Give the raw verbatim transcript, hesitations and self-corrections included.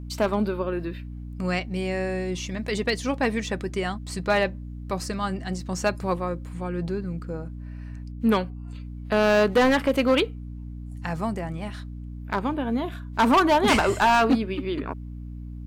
juste avant de voir le deux. Ouais, mais euh, je suis même pas, j'ai pas, toujours pas vu le Chapeauté un. C'est pas la, forcément indispensable pour, avoir, pour voir le deux, donc... Euh... Non. Euh, dernière catégorie ? Avant-dernière. Avant-dernière ? Avant-dernière ? Bah, ah oui, oui, oui.